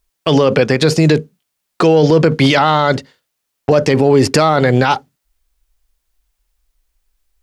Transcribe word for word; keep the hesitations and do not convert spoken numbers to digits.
a little bit. They just need to go a little bit beyond what they've always done and not